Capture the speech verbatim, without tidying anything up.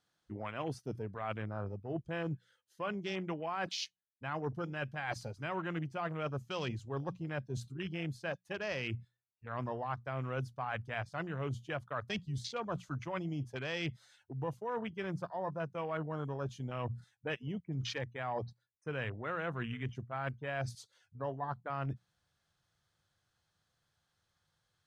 One else that they brought in out of the bullpen. Fun game to watch. Now we're putting that past us. Now we're going to be talking about the Phillies. We're looking at this three-game set today here on the Lockdown Reds podcast. I'm your host, Jeff Carr. Thank you so much for joining me today. Before we get into all of that, though, I wanted to let you know that you can check out today, wherever you get your podcasts, the Locked On